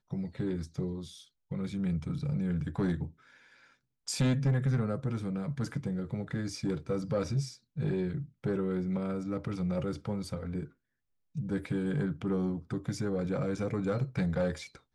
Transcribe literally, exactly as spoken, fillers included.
como que estos conocimientos a nivel de código. Sí, tiene que ser una persona pues que tenga como que ciertas bases, eh, pero es más la persona responsable de que el producto que se vaya a desarrollar tenga éxito.